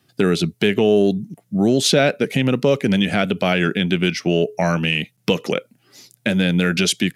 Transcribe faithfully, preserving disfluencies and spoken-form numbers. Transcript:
There was a big old rule set that came in a book, and then you had to buy your individual army booklet. And then there'd just be